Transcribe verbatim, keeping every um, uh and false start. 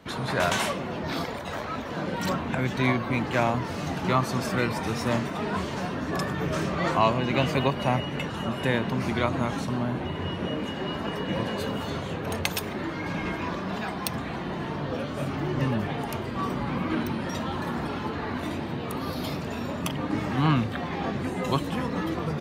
Som så här. Här ute julskinka, grönsåsröst och så. Ja, det är ganska gott här. Det är tomtegröt här som är gott. Mm. Mm. Gott.